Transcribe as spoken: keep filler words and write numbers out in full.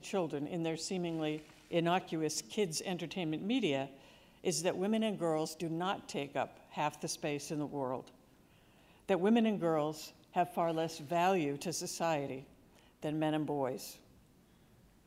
children in their seemingly innocuous kids' entertainment media is that women and girls do not take up half the space in the world, that women and girls have far less value to society than men and boys.